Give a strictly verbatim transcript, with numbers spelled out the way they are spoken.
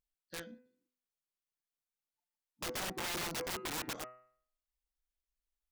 É. Botar um plano, botar um plano.